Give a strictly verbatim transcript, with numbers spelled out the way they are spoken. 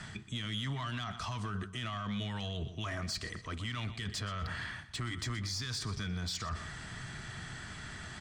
you know, you are not covered in our moral landscape. Like, you don't get to to to exist within this structure.